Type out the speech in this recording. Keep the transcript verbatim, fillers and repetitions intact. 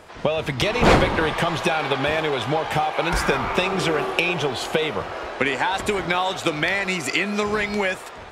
Well, if getting the victory comes down to the man who has more confidence, then things are in Angel's favor. But he has to acknowledge the man he's in the ring with